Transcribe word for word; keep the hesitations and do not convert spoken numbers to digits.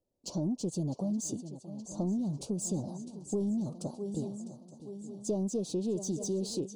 城之间的关系同样出现了微妙转变。蒋介石日记揭示，